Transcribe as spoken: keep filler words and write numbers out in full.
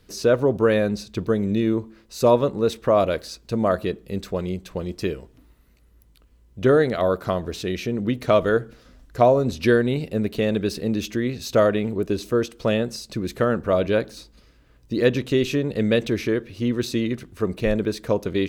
several brands to bring new solventless products to market in twenty twenty-two. During our conversation, we cover Colin's journey in the cannabis industry, starting with his first plants to his current projects, the education and mentorship he received from cannabis cultivation